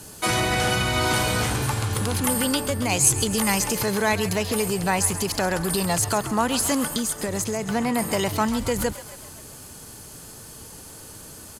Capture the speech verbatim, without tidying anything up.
В новините днес, единайсети февруари две хиляди двайсет и втора година, Скот Морисън иска разследване на телефонните за